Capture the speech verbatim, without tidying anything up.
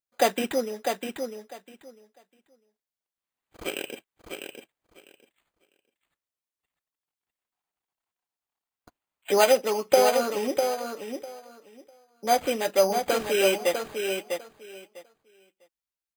capítulo, capítulo, capítulo, capítulo. Eh, eh, eh. Igual me pregunto, ¿eh? No, si me pregunto si te...